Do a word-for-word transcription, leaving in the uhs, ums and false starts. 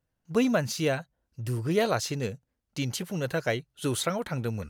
बै मानसिया दुगैयालासेनो दिन्थिफुंनो थाखाय जौस्राङाव थांदोंमोन।